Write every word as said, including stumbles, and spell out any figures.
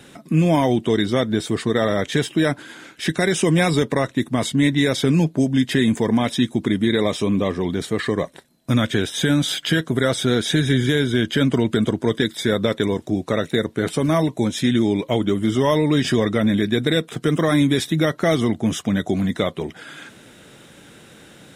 nu a autorizat desfășurarea acestuia și care somează practic mass media să nu publice informații cu privire la sondajul desfășurat. În acest sens, C E C vrea să sesizeze Centrul pentru Protecția Datelor cu Caracter Personal, Consiliul Audiovizualului și organele de drept pentru a investiga cazul, cum spune comunicatul.